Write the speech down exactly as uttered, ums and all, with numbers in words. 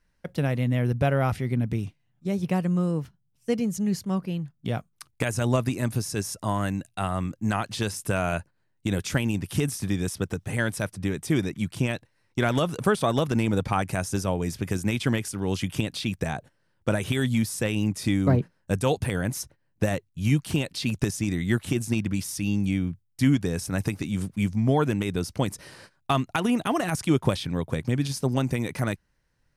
kryptonite in there, the better off you're going to be. Yeah, you got to move. Sitting's new smoking. Yeah. Guys, I love the emphasis on um, not just, uh, you know, training the kids to do this, but the parents have to do it too, that you can't, you know, I love, first of all, I love the name of the podcast as always, because nature makes the rules. You can't cheat that. But I hear you saying to right. adult parents that you can't cheat this either. Your kids need to be seeing you do this. And I think that you've, you've more than made those points. Um, Eileen, I want to ask you a question real quick. Maybe just the one thing that kind of